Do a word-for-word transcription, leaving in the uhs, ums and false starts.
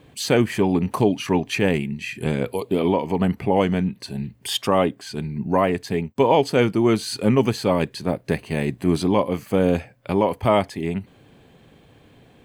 social and cultural change, uh, a lot of unemployment and strikes and rioting. But also there was another side to that decade. There was a lot of uh, a lot of partying.